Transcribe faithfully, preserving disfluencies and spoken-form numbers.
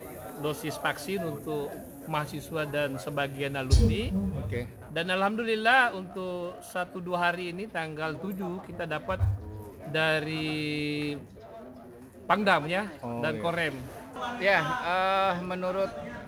dosis vaksin untuk mahasiswa dan sebagian alumni. Oke. Dan alhamdulillah untuk satu dua hari ini tanggal tujuh kita dapat dari Pangdam ya oh, dan iya. Korem. Ya, uh, menurut